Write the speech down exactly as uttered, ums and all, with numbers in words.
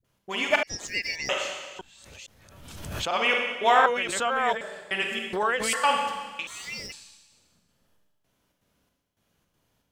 When you got some of you were with some of you, and if you were in some